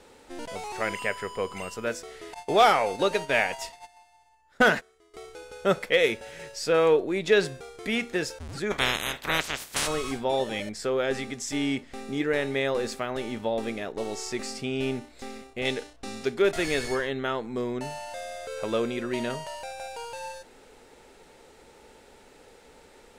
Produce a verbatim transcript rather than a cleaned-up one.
of trying to capture a Pokemon. So that's... Wow, look at that! Huh! Okay, so we just beat this Zubat. Finally evolving. So as you can see, Nidoran male is finally evolving at level sixteen. And the good thing is we're in Mount Moon. Hello, Nidorino.